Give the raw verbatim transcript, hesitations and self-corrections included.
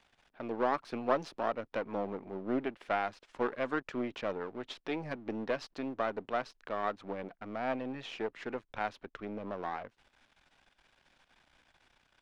and the rocks in one spot at that moment were rooted fast forever to each other, which thing had been destined by the blessed gods when a man in his ship should have passed between them alive.